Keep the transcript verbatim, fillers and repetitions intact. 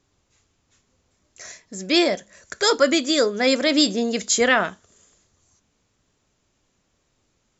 сбер кто победил на евровидении вчера